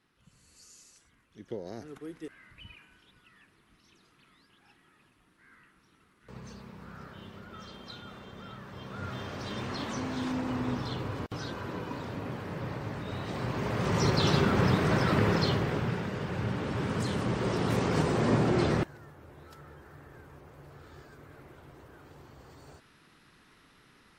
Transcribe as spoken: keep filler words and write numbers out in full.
இப்போ அங்க போயிட்டு